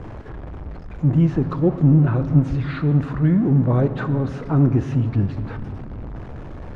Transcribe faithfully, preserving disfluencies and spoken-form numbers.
Diese Gruppen hatten sich schon früh um Whitehorse angesiedelt.